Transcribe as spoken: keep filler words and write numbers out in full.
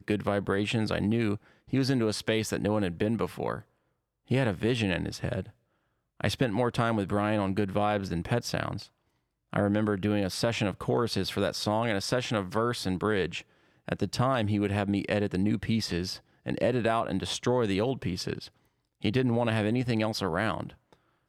good vibrations. I knew he was into a space that no one had been before. He had a vision in his head. I spent more time with Brian on good vibes than pet sounds. I remember doing a session of choruses for that song and a session of verse and bridge. At the time, he would have me edit the new pieces and edit out and destroy the old pieces. He didn't want to have anything else around.